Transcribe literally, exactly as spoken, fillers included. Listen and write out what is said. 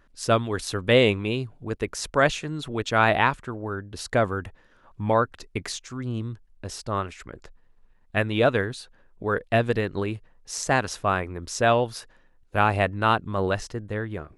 Some were surveying me with expressions which I afterward discovered marked extreme astonishment, and the others were evidently satisfying themselves that I had not molested their young.